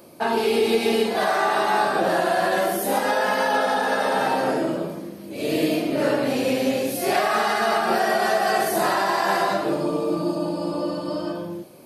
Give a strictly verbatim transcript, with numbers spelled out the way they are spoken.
Kita bersatu, Indonesia bersatu.